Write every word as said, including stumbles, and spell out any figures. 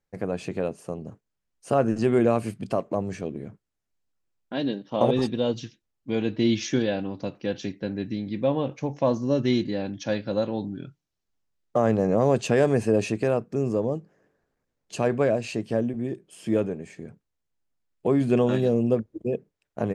Ne kadar şeker atsan da. Sadece böyle hafif bir tatlanmış oluyor. Aynen, Ama kahvede birazcık böyle değişiyor yani o tat, gerçekten dediğin gibi, ama çok fazla da değil yani, çay kadar olmuyor. aynen, ama çaya mesela şeker attığın zaman çay bayağı şekerli bir suya dönüşüyor. O yüzden onun Aynen. yanında bir de hani